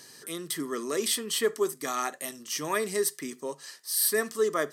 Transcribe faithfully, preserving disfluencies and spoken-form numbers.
into relationship with God and join his people simply by